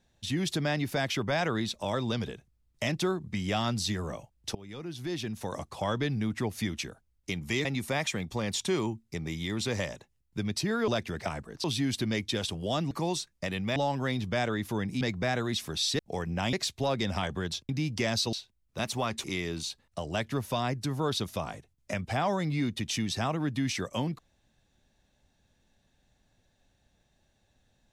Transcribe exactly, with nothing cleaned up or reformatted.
used to manufacture batteries are limited. Enter Beyond Zero, Toyota's vision for a carbon-neutral future. In manufacturing plants, too, in the years ahead. The material electric hybrids used to make just one vehicles and in long-range battery for an E make batteries for six or nine plug-in hybrids, D gasoline. That's why it is electrified, diversified, empowering you to choose how to reduce your own